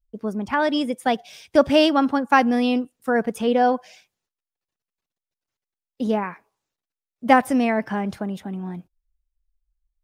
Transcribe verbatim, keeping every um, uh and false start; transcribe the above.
people's mentalities. It's like they'll pay one point five million for a potato. Yeah, that's America in twenty twenty-one.